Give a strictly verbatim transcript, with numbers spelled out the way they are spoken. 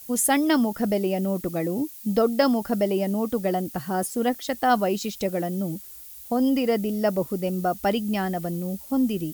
ಸಣ್ಣ ಮುಖಬೆಲೆಯ ನೋಟುಗಳು ದೊಡ್ಡ ಮುಖಬೆಲೆಯ ನೋಟುಗಳಂತಹ ಸುರಕ್ಷತಾ ವೈಶಿಷ್ಟ್ಯಗಳನ್ನು ಹೊಂದಿರದಿಲ್ಲಬಹುದೆಂಬ ಪರಿಜ್ಞಾನವನ್ನು ಹೊಂದಿರಿ.